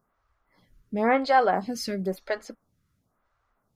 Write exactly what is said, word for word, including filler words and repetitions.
Marangella has served as principal